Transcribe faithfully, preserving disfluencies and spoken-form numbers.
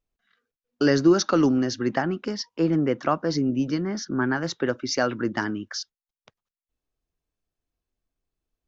Les dues columnes britàniques eren de tropes indígenes manades per oficials britànics.